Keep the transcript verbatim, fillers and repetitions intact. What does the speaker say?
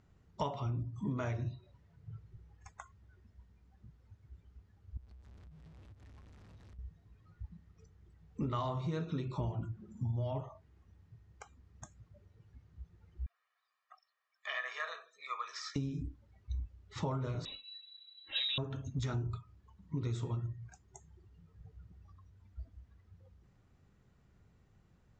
Open mail. Now here click on more. And here you will see folders out junk, this one.